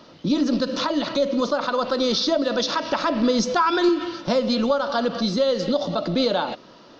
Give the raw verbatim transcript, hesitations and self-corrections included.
يلزم تتحل حكايه المصالحه الوطنيه الشامله باش حتى حد ما يستعمل هذه الورقه لابتزاز نخبه كبيره.